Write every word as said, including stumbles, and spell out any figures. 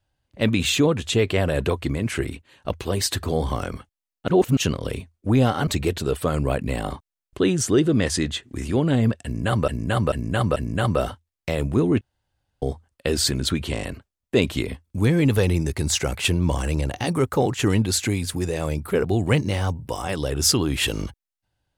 And be sure to check out our documentary, A Place to Call Home. Unfortunately, we are unable to get to the phone right now. Please leave a message with your name and number, number, number, number, and we'll return as soon as we can. Thank you. We're innovating the construction, mining and agriculture industries with our incredible Rent Now, Buy Later solution.